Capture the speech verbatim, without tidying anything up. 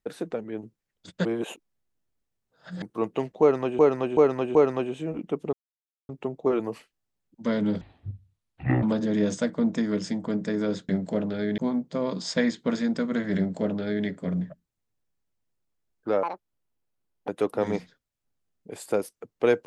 Verse también, pues, de pronto un cuerno, yo, cuerno, yo, cuerno, yo, cuerno, yo sí, de pronto un cuerno. Bueno, la mayoría está contigo, el cincuenta y dos por ciento un cuerno de unicornio. Punto seis por ciento prefiere un cuerno de unicornio. Claro, me toca a mí. Listo. Estás preparado.